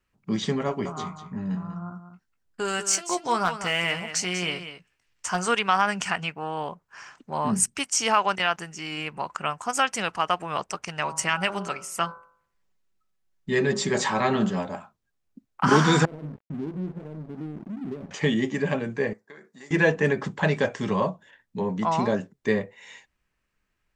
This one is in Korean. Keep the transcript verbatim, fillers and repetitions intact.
의심을 하고 있지. 아, 음. 아. 그 친구분한테 혹시 잔소리만 하는 게 아니고, 뭐, 음. 스피치 학원이라든지, 뭐, 그런 컨설팅을 받아보면 어떻겠냐고 제안해 본 적 있어? 얘는 지가 잘하는 줄 알아. 모든 아, 사람, 모든 사람들이 얘한테 얘기를 하는데, 그 얘기를 할 때는 급하니까 들어. 뭐, 미팅 어? 갈 때,